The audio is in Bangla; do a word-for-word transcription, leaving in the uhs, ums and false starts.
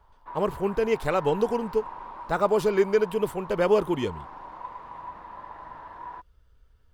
আমার ফোনটা নিয়ে খেলা বন্ধ করুন তো। টাকা পয়সা লেনদেনের জন্য ফোনটা ব্যবহার করি আমি।